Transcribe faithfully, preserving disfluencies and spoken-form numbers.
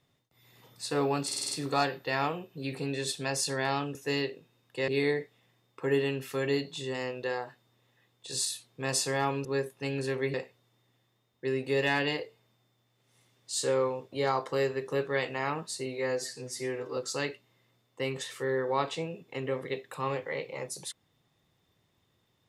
So once you've got it down, you can just mess around with it, get here, put it in footage, and uh, just mess around with things over here. Really good at it. So yeah, I'll play the clip right now so you guys can see what it looks like. Thanks for watching, and don't forget to comment, rate, and subscribe.